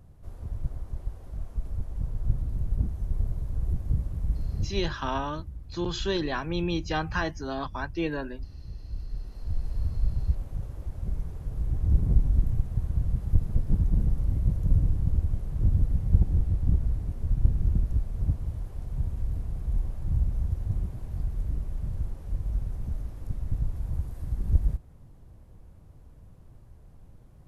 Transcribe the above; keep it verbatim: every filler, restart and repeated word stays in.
季和朱遂良秘密将太子和皇帝的灵